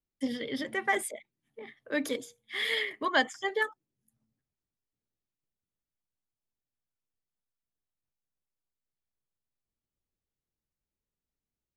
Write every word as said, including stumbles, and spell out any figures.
J'é j'étais pas sûre. OK. Bon, bah, très bien.